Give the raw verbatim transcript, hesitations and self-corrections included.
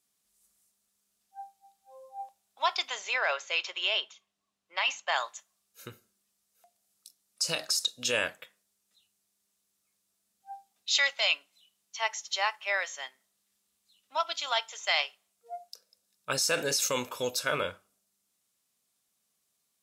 What did the zero say to the eight? Nice belt. Text Jack. Sure thing. Text Jack Garrison. What would you like to say? I sent this from Cortana.